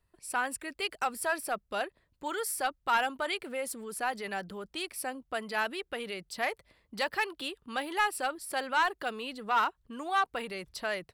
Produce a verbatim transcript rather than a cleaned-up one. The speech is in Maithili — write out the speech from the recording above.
सांस्कृतिक अवसरसब पर पुरुषसब पारम्परिक वेशभूषा जेना धोतीक सङ्ग पंजाबी पहिरैत छथि जखन कि महिलासब सलवार कमीज वा नूआ पहिरैत छथि।